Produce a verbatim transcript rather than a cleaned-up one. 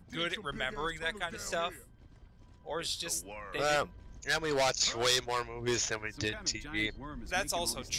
good at remembering that kind of stuff, or it's just. They well, and we watch way more movies than we did T V. That's also true.